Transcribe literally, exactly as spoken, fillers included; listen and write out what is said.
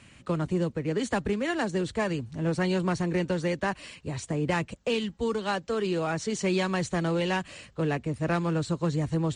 Conocido periodista, primero las de Euskadi, en los años más sangrientos de ETA y hasta Irak. El Purgatorio, así se llama esta novela con la que cerramos los ojos y hacemos